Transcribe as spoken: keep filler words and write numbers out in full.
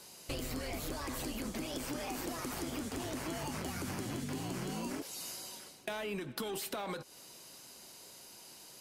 I ain't a ghost, I'm a